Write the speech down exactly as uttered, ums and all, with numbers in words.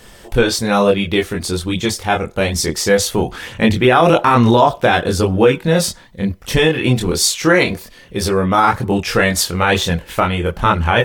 personality differences. We just haven't been successful. And to be able to unlock that as a weakness and turn it into a strength is a remarkable transformation. Funny the pun, hey?